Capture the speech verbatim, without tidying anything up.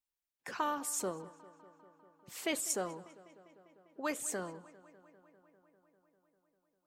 castle, thistle, whistle.